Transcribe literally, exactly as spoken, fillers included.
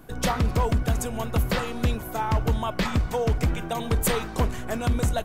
Django dancing on the flaming fire with my people. Kick it down with take on enemies like